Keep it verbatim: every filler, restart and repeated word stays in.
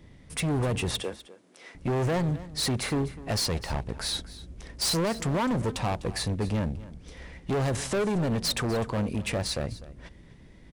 After you register, you will then see two essay topics. Select one of the topics and begin. You'll have thirty minutes to work on each essay.